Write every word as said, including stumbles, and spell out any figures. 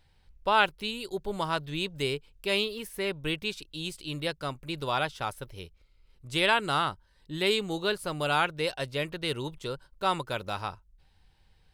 भारती उपमहाद्वीप दे केईं हिस्से ब्रिटिश ईस्ट इंडिया कंपनी द्वारा शासत हे, जेह्‌ड़ा नांऽ लेई मुगल सम्राट दे अजैंट दे रूप च कम्म करदा हा।